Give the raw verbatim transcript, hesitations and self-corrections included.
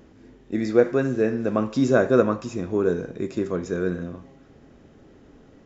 if it's weapons then the monkeys lah cause the monkeys can hold the A K forty seven and all